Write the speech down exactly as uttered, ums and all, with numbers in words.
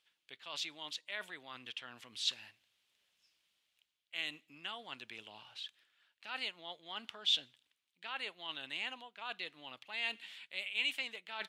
because he wants everyone to turn from sin and no one to be lost. God didn't want one person. God didn't want an animal. God didn't want a plant. Anything that God